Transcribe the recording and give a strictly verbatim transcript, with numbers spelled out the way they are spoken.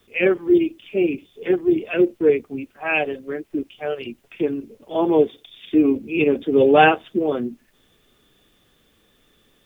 every case, every outbreak we've had in Renfrew County can almost to, you know, to the last one,